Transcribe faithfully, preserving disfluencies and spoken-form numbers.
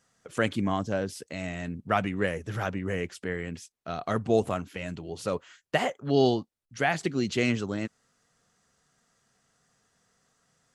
Frankie Montas and Robbie Ray, the Robbie Ray experience, uh, are both on FanDuel. So that will drastically change the land.